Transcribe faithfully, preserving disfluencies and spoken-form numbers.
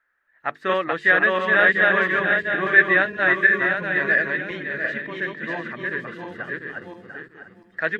앞서 러시아는 러시아의 유럽에 대한 아이들에 대한 영향이 십 퍼센트로 감소했습니다. 가지고